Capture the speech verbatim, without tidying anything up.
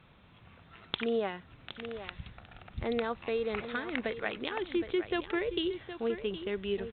Mia. Mia. And they'll fade in time, but right now she's just so pretty. We think they're beautiful.